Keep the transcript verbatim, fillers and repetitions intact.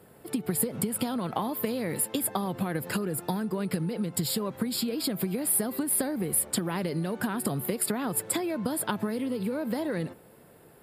fifty percent discount on all fares. It's all part of Coda's ongoing commitment to show appreciation for your selfless service. To ride at no cost on fixed routes, tell your bus operator that you're a veteran